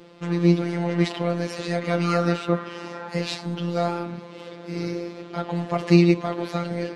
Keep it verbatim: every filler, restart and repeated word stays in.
prohibido y hemos visto la necesidad que había de eso, eh, sin duda, eh, para compartir y para gozar.